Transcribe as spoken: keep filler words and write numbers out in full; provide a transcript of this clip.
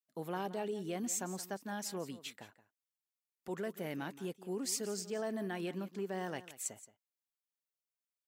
Ovládali jen samostatná slovíčka. Podle témat je kurz rozdělen na jednotlivé lekce.